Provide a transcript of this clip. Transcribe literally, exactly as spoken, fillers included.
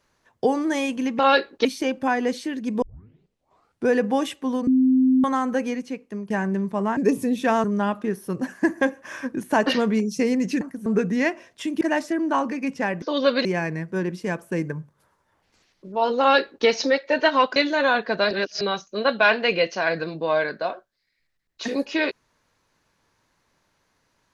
Onunla ilgili Daha bir şey paylaşır gibi böyle boş bulun. Son anda geri çektim kendimi falan desin şu an ne yapıyorsun? Saçma bir şeyin için kızında diye. Çünkü arkadaşlarım dalga geçerdi olabilir. yani böyle bir şey yapsaydım. Valla geçmekte de haklılar arkadaşlar aslında. Ben de geçerdim bu arada. Çünkü